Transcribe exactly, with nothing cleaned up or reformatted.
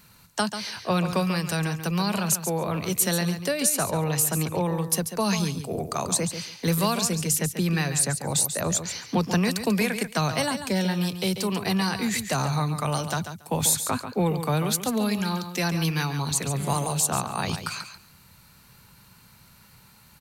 on kommentoinut, että marraskuu on itselleni töissä ollessani ollut se pahin kuukausi. Eli varsinkin se pimeys ja kosteus. Mutta nyt kun Birgitta on eläkkeellä, niin ei tunnu enää yhtään hankalalta, koska ulkoilusta voi nauttia nimenomaan silloin valoisaa aikaa.